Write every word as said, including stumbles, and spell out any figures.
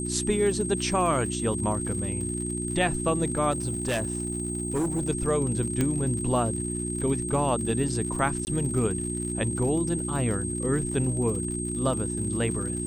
Spears of the charge, yelled Mark amain. Death on the gods of death. Over the thrones of doom and blood goeth God that is a craftsman good, and gold and iron, earth and wood, loveth and laboureth.